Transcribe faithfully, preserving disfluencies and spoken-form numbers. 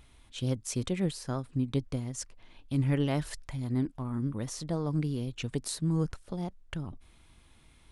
She had seated herself near the desk, and her left hand and arm rested along the edge of its smooth, flat top.